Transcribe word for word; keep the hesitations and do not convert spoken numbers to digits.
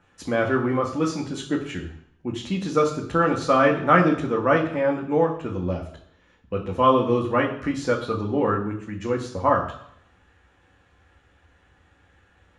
this matter we must listen to Scripture, which teaches us to turn aside neither to the right hand nor to the left, but to follow those right precepts of the Lord which rejoice the heart.